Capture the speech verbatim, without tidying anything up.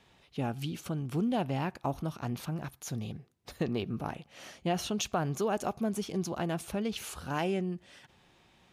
ja, wie von Wunderwerk auch noch anfangen abzunehmen. Nebenbei. Ja, ist schon spannend. So, als ob man sich in so einer völlig freien